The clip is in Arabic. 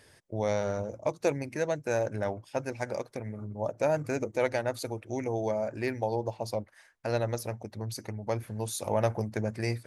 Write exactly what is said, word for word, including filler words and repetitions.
واكتر من كده بقى، انت لو خد الحاجه اكتر من وقتها انت تقدر تراجع نفسك وتقول هو ليه الموضوع ده حصل. هل انا مثلا كنت بمسك الموبايل في النص، او انا كنت بتلهي